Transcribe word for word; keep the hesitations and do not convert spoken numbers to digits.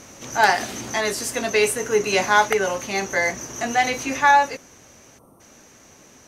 Uh, and it's just going to basically be a happy little camper. And then if you have